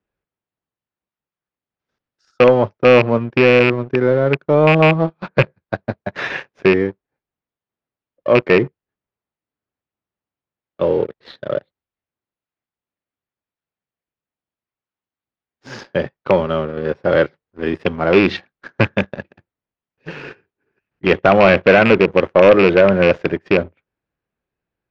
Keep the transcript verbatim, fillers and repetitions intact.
Somos todos Montiel, Montiel el arco. Sí. Ok. Uy, a ver. Sí, cómo no, lo voy a saber. Le dicen maravilla. Y estamos esperando que por favor lo llamen a la selección.